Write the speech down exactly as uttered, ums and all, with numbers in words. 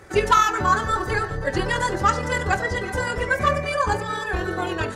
Utah, Vermont, and Wilhelmsburg, Virginia, then Washington, West Virginia, too. Give Wisconsin, Wisconsin,